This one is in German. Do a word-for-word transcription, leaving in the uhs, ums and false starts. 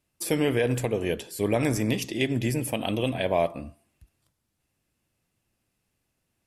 Kurzfilme werden toleriert, solange sie nicht eben diesen von anderen erwarten.